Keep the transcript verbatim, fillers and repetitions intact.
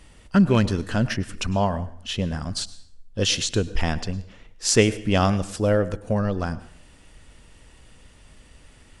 "I'm going to the country for tomorrow," she announced, as she stood panting, safe beyond the flare of the corner lamp.